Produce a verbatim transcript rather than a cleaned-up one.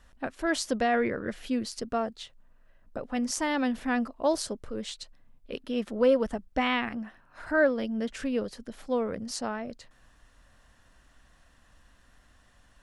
At first the barrier refused to budge, but when Sam and Frank also pushed, it gave way with a bang, hurling the trio to the floor inside.